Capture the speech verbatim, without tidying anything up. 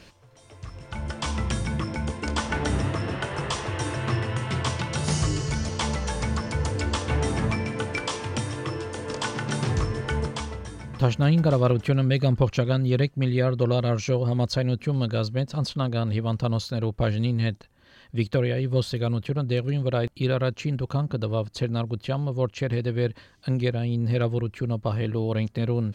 Դաշնային կառավարությունը մեկ ամբողջական երեք միլիարդ դոլար արժող համաձայնություն մգազմեց անձնական հիվանդանոցներու բաժնին հետ։ Վիկտորիայի ոստիկանությունը դեղին վրա իր առաջին դուքան կդվավ ցերնարգությամբ, որ չեր հետևեր ընկերային հերավորությունը պահելու օրենքներուն։